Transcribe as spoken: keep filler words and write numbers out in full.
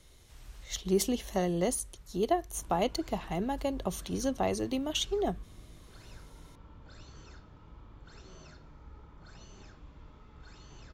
Schließlich verlässt jeder zweite Geheimagent auf diese Weise die Maschine.